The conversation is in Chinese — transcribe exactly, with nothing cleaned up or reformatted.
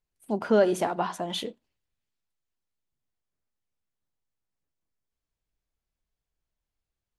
复刻一下吧，算是。